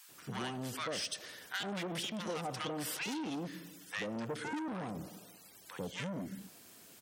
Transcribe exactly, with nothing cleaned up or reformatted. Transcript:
wine first, and when people have drunk free, then the poor wine. But you,